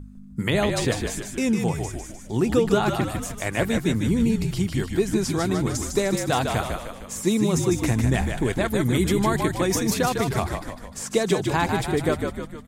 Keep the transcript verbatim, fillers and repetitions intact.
Mail checks, invoices, legal documents, and everything you need to keep your business running with Stamps dot com. Seamlessly connect with every major marketplace and shopping cart. Schedule package pickup.